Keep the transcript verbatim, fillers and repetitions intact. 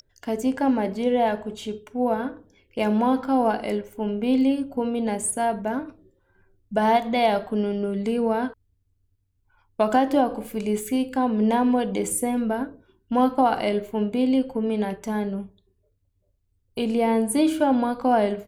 Katika majira ya kuchipua ya mwaka wa elfu mbili kumi na saba, baada ya kununuliwa, wakati wa kufilisika mnamo Desemba mwaka wa elfu mbili kumi na tano. Ilianzishwa mwaka wa elfu